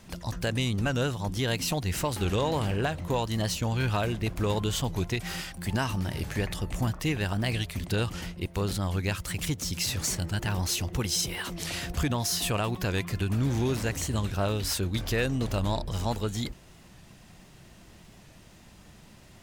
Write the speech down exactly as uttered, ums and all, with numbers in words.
entamer une manœuvre en direction des forces de l'ordre. La coordination rurale déplore de son côté qu'une arme ait pu être pointée vers un agriculteur et pose un regard très critique sur cette intervention policière. Prudence sur la route avec de nouveaux accidents graves ce week-end, notamment vendredi